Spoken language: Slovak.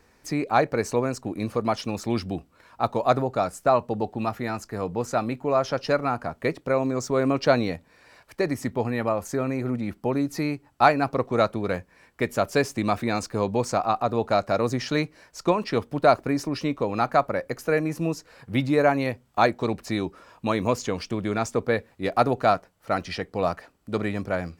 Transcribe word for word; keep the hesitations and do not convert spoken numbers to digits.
aj pre Slovenskú informačnú službu. Ako advokát stal po boku mafiánskeho bossa Mikuláša Černáka, keď prelomil svoje mlčanie. Vtedy si pohneval silných ľudí v polícii aj na prokuratúre. Keď sa cesty mafiánskeho bossa a advokáta rozišli, skončil v putách príslušníkov NAKA pre extrémizmus, vydieranie aj korupciu. Mojím hosťom v štúdiu Na stope je advokát František Polák. Dobrý deň prajem.